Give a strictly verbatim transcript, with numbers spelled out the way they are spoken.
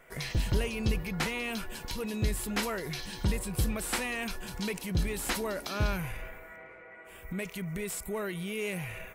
Lay a nigga down, putting in some work. Listen to my sound, make your bitch squirt, uh Make your bitch squirt, yeah.